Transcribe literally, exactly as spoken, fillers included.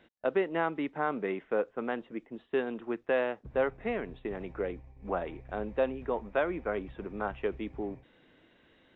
a bit namby-pamby for, for men to be concerned with their, their appearance in any great way. And then he got very, very sort of macho people